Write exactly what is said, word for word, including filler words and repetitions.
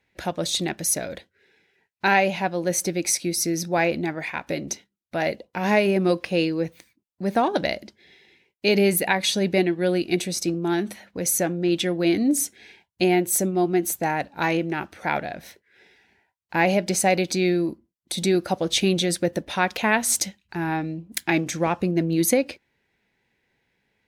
published an episode. I have a list of excuses why it never happened, but I am okay with, with all of it. It has actually been a really interesting month with some major wins and some moments that I am not proud of. I have decided to, to do a couple changes with the podcast. Um, I'm dropping the music.